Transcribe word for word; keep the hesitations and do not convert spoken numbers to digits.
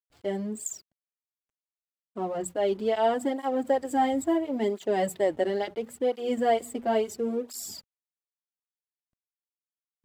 Tens. How was the ideas and how was the designs are women choice leather and latex ladies icy suits.